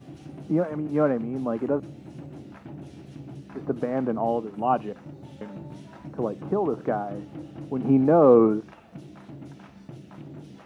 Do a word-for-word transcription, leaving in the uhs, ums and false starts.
You know, I mean, you know what I mean? Like, it doesn't just abandon all of his logic to, like, kill this guy when he knows